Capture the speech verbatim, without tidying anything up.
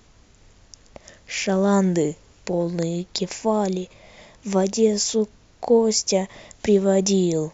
шаланды полные кефали в одессу костя приводил